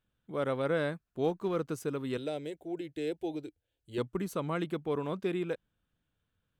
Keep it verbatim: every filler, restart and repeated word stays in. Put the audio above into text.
வர வர போக்குவரத்து செலவு எல்லாமே கூடிட்டே போகுது, எப்படி சமாளிக்க போறேனோ தெரியல.